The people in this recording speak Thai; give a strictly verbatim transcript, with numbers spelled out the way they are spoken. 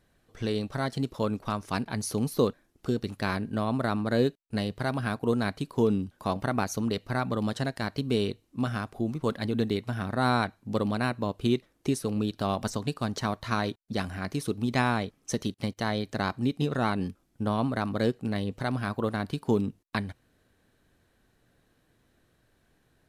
เพลงพระราชนิพนธ์ความฝันอันสูงสุดเพื่อเป็นการน้อมรำลึกในพระมหากรุณาธิคุณของพระบาทสมเด็จพระบรมชนกาธิเบศรมหาภูมิพลอดุลยเดชมหาราชบรมนาถบพิตรที่ทรงมีต่อประสบนิกรชาวไทยอย่างหาที่สุดมิได้สถิตในใจตราบนิจนิรันดร์น้อมรำลึกในพระมหากรุณาธิคุณอัน